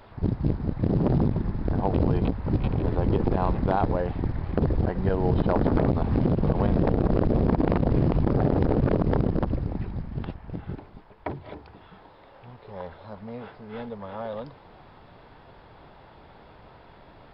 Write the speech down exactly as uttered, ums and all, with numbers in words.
And hopefully, as I get down that way, I can get a little shelter from the, from the wind. Okay, I've made it to the end of my island.